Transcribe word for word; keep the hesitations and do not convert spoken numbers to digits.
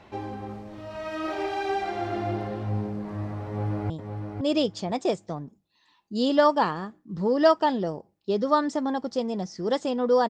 నిరీక్షణ చేస్తోంది. ఈలోగా భూలోకంలో యదువంశమునకు చెందిన శూరసేనుడు